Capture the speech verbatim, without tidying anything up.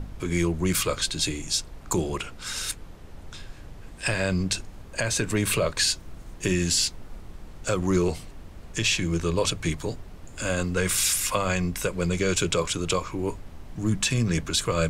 esophageal reflux disease, GORD. And acid reflux is a real issue with a lot of people, and they find that when they go to a doctor, the doctor will routinely prescribe